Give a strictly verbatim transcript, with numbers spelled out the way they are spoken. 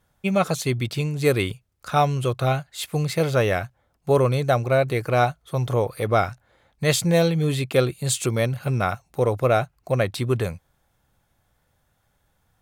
माखासे बिथिं जेरै खाम जथा सिफुं सेरजाया बरनि दामग्रा देग्रा जन्थ्र एबा नेशनेल मिउजिकेल इन्सट्रुमेन्ट होनना बरफोरा गनायथिबोदों।